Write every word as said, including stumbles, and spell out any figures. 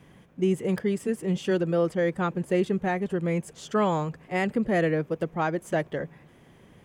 These increases ensure the military compensation package remains strong and competitive with the private sector.